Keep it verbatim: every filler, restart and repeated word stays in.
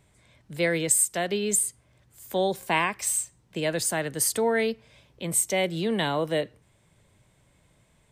various studies, full facts, the other side of the story. Instead, you know that